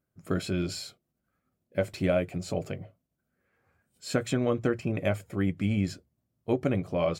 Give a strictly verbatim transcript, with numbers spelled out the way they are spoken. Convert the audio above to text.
versus F T I Consulting. Section one thirteen F three B's opening clause